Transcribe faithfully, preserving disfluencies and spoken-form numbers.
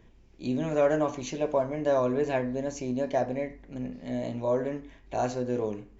Even without an official appointment, there always had been a senior cabinet min- uh, involved in tasks with the role.